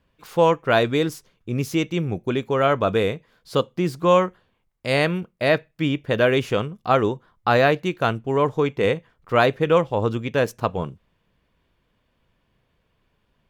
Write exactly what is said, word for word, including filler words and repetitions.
for tribals initiative মুকলি কৰাৰ বাবে Chhattisgarh M F P federation আৰু আই আই টি কানপুৰৰ সৈতে ট্ৰাইফেডৰ সহযোগিতা স্থাপন